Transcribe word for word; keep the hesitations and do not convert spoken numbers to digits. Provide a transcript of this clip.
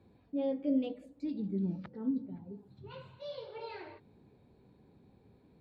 ഞങ്ങൾക്ക് നെക്സ്റ്റ് ഇത് നോക്കാം ഗൈസ്.